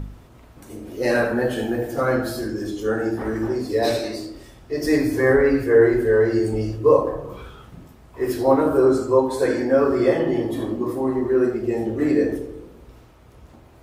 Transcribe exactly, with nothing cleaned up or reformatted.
and I've mentioned many times through this journey through Ecclesiastes, it's a very, very, very unique book. It's one of those books that you know the ending to before you really begin to read it.